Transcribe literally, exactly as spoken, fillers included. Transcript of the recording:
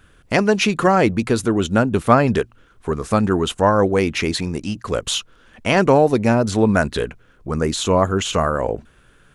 And then she cried because there was none to find it, for the thunder was far away chasing the eclipse. And all the gods lamented when they saw her sorrow.